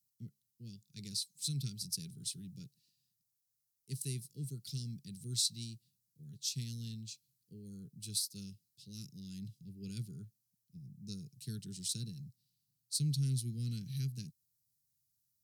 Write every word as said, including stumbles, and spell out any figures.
well, I guess sometimes it's adversary, but if they've overcome adversity or a challenge or just the plot line of whatever uh, the characters are set in, sometimes we want to have that